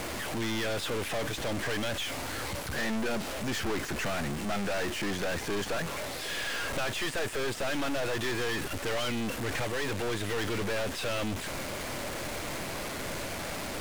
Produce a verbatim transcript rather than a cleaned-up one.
we uh, sort of focused on pre-match. And uh, this week for training, Monday, Tuesday, Thursday? No, Tuesday, Thursday. Monday they do their, their own recovery. The boys are very good about um,